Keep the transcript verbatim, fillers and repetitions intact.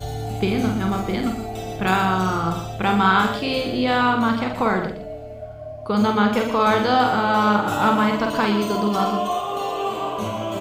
pena, é uma pena, pra, pra Maki e a Maki acorda. Quando a Maki acorda, a, a Mai tá caída do lado